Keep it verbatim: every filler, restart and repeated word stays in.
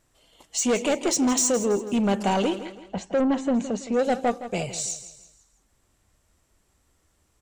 Si aquest és massa dur i metàl·lic, es té una sensació de poc pes.